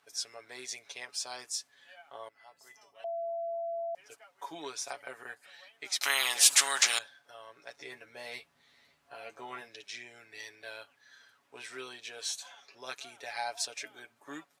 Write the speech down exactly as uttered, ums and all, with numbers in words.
with some amazing campsites. Um, how great the weather. The coolest I've ever experienced Georgia um, at the end of May, uh, going into June, and uh, was really just lucky to have such a good group